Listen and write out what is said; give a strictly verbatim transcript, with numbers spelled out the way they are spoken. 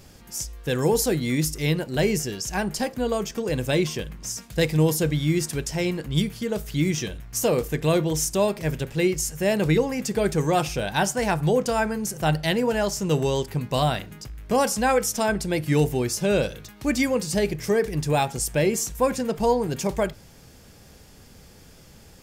They're also used in lasers and technological innovations. They can also be used to attain nuclear fusion. So if the global stock ever depletes, then we all need to go to Russia, as they have more diamonds than anyone else in the world combined. But now it's time to make your voice heard. Would you want to take a trip into outer space? Vote in the poll in the top right